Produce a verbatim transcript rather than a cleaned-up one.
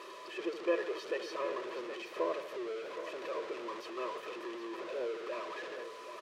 She feels better to stay silent than that she fought a fool and to open one's mouth and remove all doubt.